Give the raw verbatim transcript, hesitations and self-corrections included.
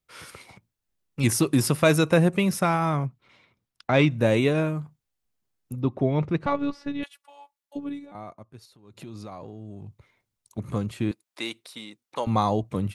Isso, isso faz até repensar a ideia do quão aplicável seria, tipo, obrigar a pessoa que usar o, o punch ter que tomar o punch